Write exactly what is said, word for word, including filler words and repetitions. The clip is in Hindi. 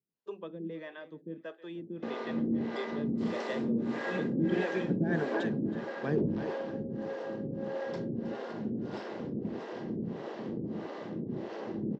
तुम पकड़ ले गए ना तो फिर तब तो ये तो रिलेशनशिप क्या जाएगा। तूने अभी बताया ना मुझे भाई भाई